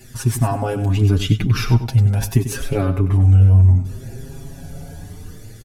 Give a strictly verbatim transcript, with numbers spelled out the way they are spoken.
Asi s náma je možný začít už od investic v řádu dvou milionů.